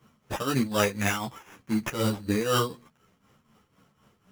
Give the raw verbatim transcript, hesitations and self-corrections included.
hurting right now because they're